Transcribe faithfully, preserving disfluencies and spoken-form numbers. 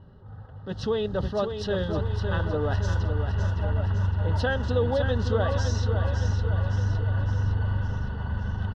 between the front two and the rest. In terms of the women's race,